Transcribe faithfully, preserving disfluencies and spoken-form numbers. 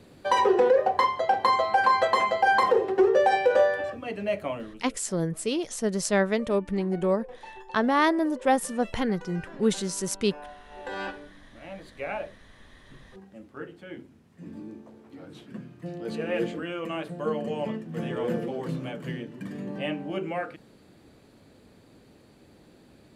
Excellency, said the servant, opening the door, a man in the dress of a penitent wishes to speak. Man, it's got it. And pretty too. Nice. Yeah, that's real nice burl walnut for there on the floors from that period. And wood market.